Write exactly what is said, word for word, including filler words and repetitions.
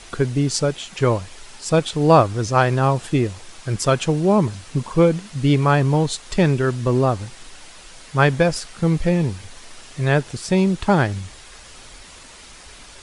could be such joy, such love as I now feel, and such a woman who could be my most tender beloved, my best companion, and at the same time